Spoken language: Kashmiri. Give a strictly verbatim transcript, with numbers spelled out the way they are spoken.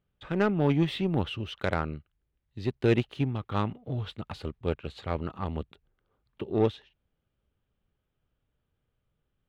ہنا مویوٗسی محسوٗس کران زِ تٲریٖخی مقام اوس نہٕ اصل پٲٹھۍ رژھراونہٕ آمُت تہٕ اوس